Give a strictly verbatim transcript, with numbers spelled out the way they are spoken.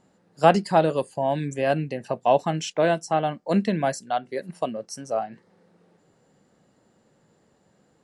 Radikale Reformen werden den Verbrauchern, Steuerzahlern und den meisten Landwirten von Nutzen sein.